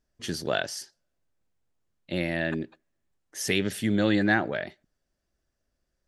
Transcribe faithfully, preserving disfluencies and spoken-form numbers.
is less and save a few million that way.